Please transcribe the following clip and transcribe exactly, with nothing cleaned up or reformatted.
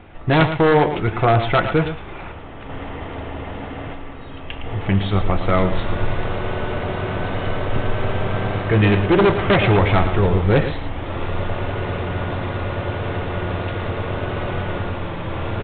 Now for the class tractor. We'll finish this off ourselves. Going to need a bit of a pressure wash after all of this.